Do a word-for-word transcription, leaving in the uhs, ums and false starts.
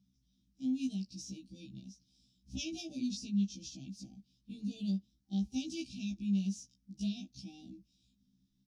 And we like to say greatness. Find out what your signature strengths are. You can go to authentic happiness dot com